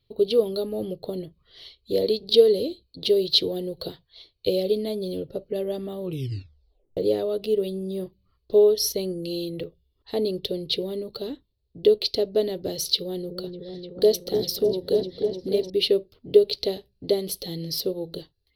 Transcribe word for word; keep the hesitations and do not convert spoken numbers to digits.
okugiwongamu omukono yali Jole Joy Kiwanuka eyali nannyini olupapula lw'amawulire yali awagirwa ennyo Paul Sengendo, Hannington Kiwanuka, Doctor Barnabas Kiwanuka, Gaston Nsubuga ne Bishop Doctor Danstan Nsubuga.